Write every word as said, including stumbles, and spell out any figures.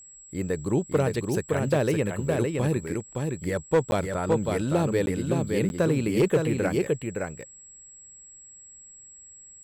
இந்த குரூப் ப்ராஜெக்ட்ஸ கண்டாலே எனக்கு வெறுப்பா இருக்கு. எப்ப பார்த்தாலும் எல்லா வேலையும் என் தலையிலேயே கட்டிடுறாங்க.